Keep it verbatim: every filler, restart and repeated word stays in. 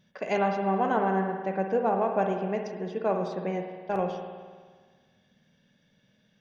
elas oma vanavanematega Tõva Vabariigi metsade sügavusse peidetud talus.